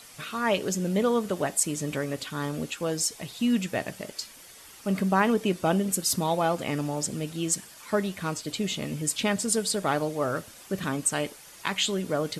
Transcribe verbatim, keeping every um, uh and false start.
high, it was in the middle of the wet season during the time, which was a huge benefit. When combined with the abundance of small wild animals and McGee's hardy constitution, his chances of survival were, with hindsight, actually relatively